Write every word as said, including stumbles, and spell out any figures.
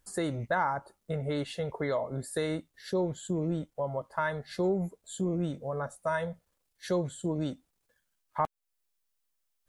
say bat in Haitian Creole. You say chauve-souris one more time. Chauve-souris. One last time. Chauve-souris.